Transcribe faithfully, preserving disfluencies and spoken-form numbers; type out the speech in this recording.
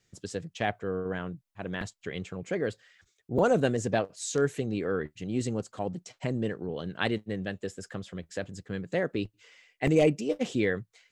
specific chapter around how to master internal triggers. One of them is about surfing the urge and using what's called the ten minute rule. And I didn't invent this. This comes from acceptance and commitment therapy. And the idea here